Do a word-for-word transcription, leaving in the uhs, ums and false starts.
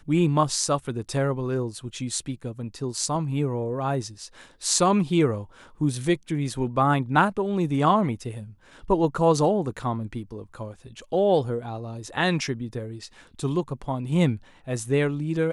We must suffer the terrible ills which you speak of until some hero arises, some hero whose victories will bind not only the army to him, but will cause all the common people of Carthage, all her allies and tributaries, to look upon him as their leader